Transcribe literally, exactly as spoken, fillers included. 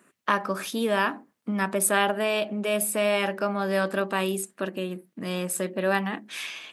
acogida, a pesar de, de ser como de otro país, porque eh, soy peruana.